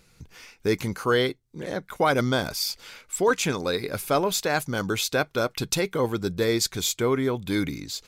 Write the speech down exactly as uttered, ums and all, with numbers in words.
They can create eh, quite a mess. Fortunately, a fellow staff member stepped up to take over the day's custodial duties.